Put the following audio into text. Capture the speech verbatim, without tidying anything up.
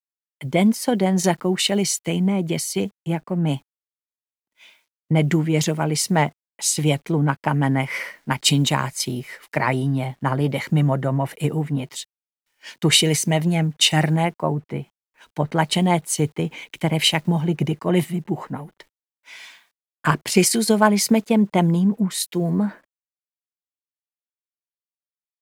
Den co den zakoušeli stejné děsi jako my. Nedůvěřovali jsme světlu na kamenech, na činžácích, v krajině, na lidech mimo domov i uvnitř. Tušili jsme v něm černé kouty, potlačené city, které však mohly kdykoliv vybuchnout. A přisuzovali jsme těm temným ústům